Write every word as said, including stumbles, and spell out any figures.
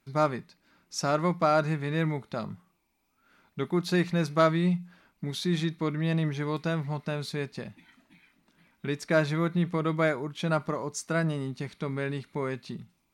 zbavit. Sarvopádhy vinirmuktam. Dokud se jich nezbaví, musí žít podmíněným životem v hmotném světě. Lidská životní podoba je určena pro odstranění těchto mylných pojetí.